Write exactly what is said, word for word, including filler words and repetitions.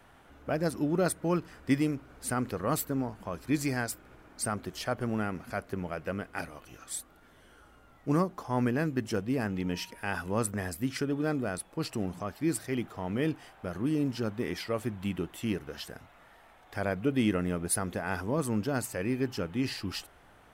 بعد از عبور از پل دیدیم سمت راست ما خاکریزی هست، سمت چپمون هم خط مقدم عراقی هست. اونا کاملا به جاده اندیمشک اهواز نزدیک شده بودند و از پشت اون خاکریز خیلی کامل و روی این جاده اشراف دید و تیر داشتن. تردد ایرانی‌ها به سمت اهواز اونجا از طریق جاده شوشت